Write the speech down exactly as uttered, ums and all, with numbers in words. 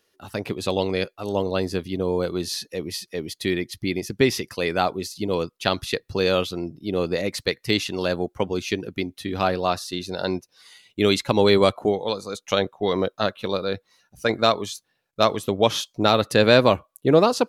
I think it was along the along the lines of, you know, it was it was it was too experienced. So basically, that was, you know, championship players, and, you know, the expectation level probably shouldn't have been too high last season. And, you know, he's come away with a quote. Let's let's try and quote him accurately. I think that was that was the worst narrative ever. You know, that's a